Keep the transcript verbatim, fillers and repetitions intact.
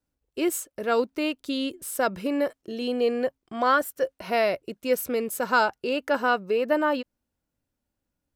is रौते की सभिन् लिनिन् मास्त् है इत्यस्मिन् सः एकः वेदनायुक्तः